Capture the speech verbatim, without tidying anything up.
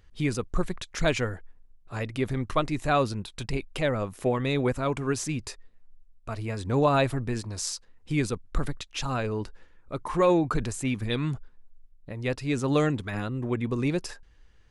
He is a perfect treasure. I'd give him twenty thousand to take care of for me without a receipt. But he has no eye for business. He is a perfect child. A crow could deceive him. And yet he is a learned man, would you believe it?